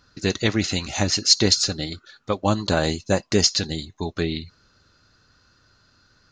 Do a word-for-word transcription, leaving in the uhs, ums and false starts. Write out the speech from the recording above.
that everything has its destiny, but one day that destiny will be.